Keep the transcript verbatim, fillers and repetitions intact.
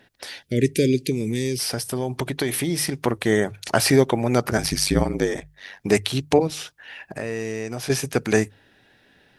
Ahorita el último mes ha estado un poquito difícil porque ha sido como una transición de, de equipos. Eh, no sé si te platiqué